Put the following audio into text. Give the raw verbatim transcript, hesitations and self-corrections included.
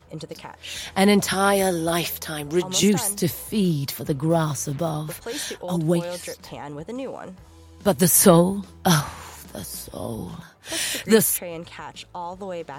into the catch. An entire lifetime reduced to feed for the grass above. Replace the old oil drip pan with a new one. But the soul? Oh, the soul. Push the grease tray and catch all the way back